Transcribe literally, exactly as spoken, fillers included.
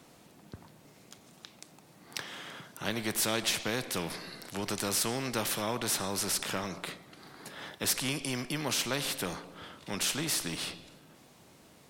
Einige Zeit später wurde der Sohn der Frau des Hauses krank. Es ging ihm immer schlechter und schließlich